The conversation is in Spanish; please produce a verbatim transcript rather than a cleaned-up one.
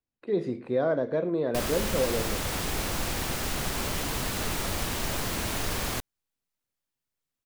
¿Qué decís? ¿Que haga la carne a la plancha o al horno?